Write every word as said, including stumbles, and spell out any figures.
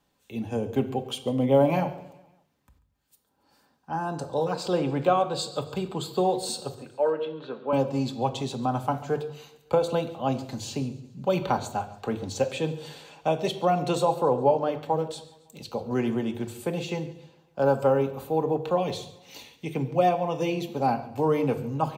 in her good books when we're going out. And lastly, regardless of people's thoughts of the origins of where these watches are manufactured, personally, I can see way past that preconception. Uh, this brand does offer a well-made product. It's got really, really good finishing at a very affordable price. You can wear one of these without worrying of knocking